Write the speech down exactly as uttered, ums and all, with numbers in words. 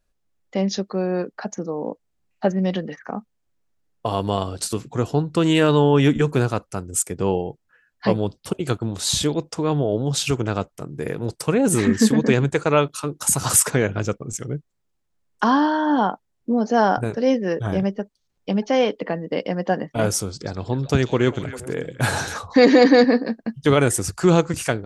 転職活動を始めるんですか？ああ、まあ、ちょっとこれ本当にあの、よ、良くなかったんですけど、まあはい。もうとにかくもう仕事がもう面白くなかったんで、もうとりあえず仕事辞めてからか、かさかすかみたいな感じだったんですよね。ああ、もうじゃあ、で、とりあえずはい。やめちゃ、やめちゃえって感じでやめたんですあ、ね。そうです。あの、本当にこれ良くなくて、あの一応あれなんですよ、空白期間